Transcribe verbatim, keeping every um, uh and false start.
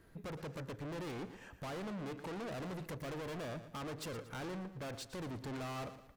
படுத்தப்பட்ட பின்னரே பயணம் மேற்கொள்ள அனுமதிக்கப்படுவர் என அமைச்சர் அலன் டட்ஜ் தெரிவித்துள்ளார்.